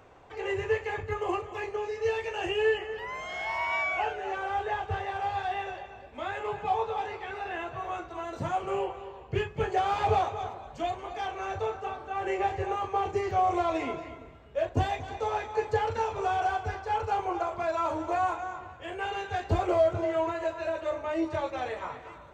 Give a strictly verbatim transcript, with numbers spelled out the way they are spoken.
ਕਹਿੰਦੇ ਕੈਪਟਨ ਹੁਣ ਤੈਨੂੰ ਦੀ ਦਿਆ ਕਿ ਨਹੀਂ ਉਹ ਨਜ਼ਾਰਾ ਲਿਆਦਾ ਯਾਰ ਮੈਂ ਇਹਨੂੰ ਬਹੁਤ ਵਾਰੀ ਕਹਿੰਦਾ ਰਿਹਾ ਭਗਵੰਤ ਮਾਨ ਸਾਹਿਬ ਨੂੰ ਵੀ ਪੰਜਾਬ ਜੁਰਮ ਕਰਨਾ ਤੋਂ ਦਬਦਾ ਨਹੀਂ ਗਾ ਜਿੰਨਾ ਮਰਜ਼ੀ ਜ਼ੋਰ ਲਾ ਲਈ ਇੱਥੇ ਇੱਕ ਤੋਂ ਇੱਕ ਚੜ੍ਹਦਾ ਬੁਲਾਰਾ ਤੇ ਚੜ੍ਹਦਾ ਮੁੰਡਾ ਪੈਦਾ ਹੋਊਗਾ ਇਹਨਾਂ ਨੇ ਤੇ ਇੱਥੋਂ ਲੋਟ ਨਹੀਂ ਆਉਣਾ ਜੇ ਤੇਰਾ ਜੁਰਮ ਹੀ ਚੱਲਦਾ ਰਿਹਾ।